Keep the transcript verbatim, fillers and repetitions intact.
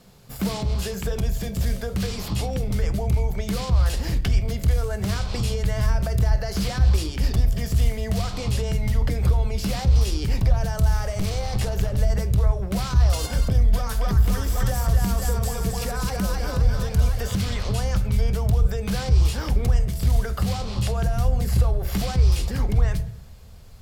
As I listen to the bass boom, it will move me on, keep me feeling happy in a habitat that's shabby. If you see me walking, then you can call me Shaggy. Got a lot of hair cause I let it grow wild. Been rock rock freestyle since I was a child. Underneath the street lamp, middle of the night. Went to the club but I only saw a fight. Went